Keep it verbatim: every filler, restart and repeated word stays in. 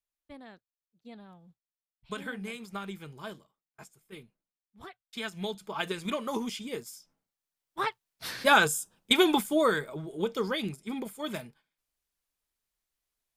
been a, you know... But her name's not even Lila. That's the thing. What? She has multiple identities. We don't know who she is. What? Yes. Even before, with the rings, even before then.